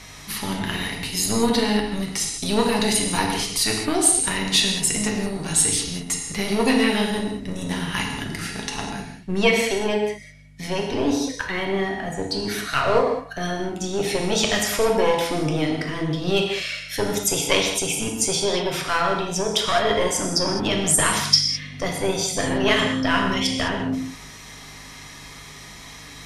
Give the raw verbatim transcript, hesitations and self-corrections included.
von einer Episode mit Yoga durch den weiblichen Zyklus, ein schönes Interview, was ich mit der Yogalehrerin Nina Heidmann geführt habe. Mir fehlt wirklich eine, also die Frau, ähm, die für mich als Vorbild fungieren kann, die fünfzig, sechzig, siebzigjährige Frau, die so toll ist und so in ihrem Saft, dass ich sage, ja, da möchte ich dann